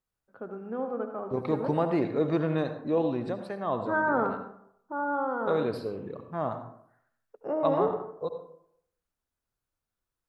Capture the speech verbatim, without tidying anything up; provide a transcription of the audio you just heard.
Kadın ne olarak alacak Yok yok, eve? kuma değil. Öbürünü yollayacağım, seni alacağım diyor yani. Ha. Ha. Öyle söylüyor. Ha. Ama Ee? o